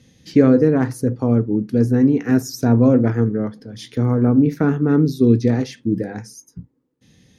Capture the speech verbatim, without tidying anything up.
پیاده رهسپار بود و زنی اسب سوار به همراه داشت که حالا میفهمم زوجه‌اش بوده است.